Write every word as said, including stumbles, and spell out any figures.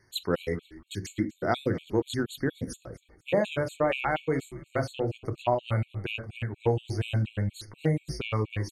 spray to treat the allergy. What was your experience like? Yeah, that's right. I always wrestle with the pollen a bit when it rolls in during spring, so they